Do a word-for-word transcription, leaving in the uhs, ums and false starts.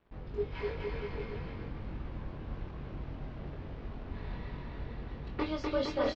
I just wish that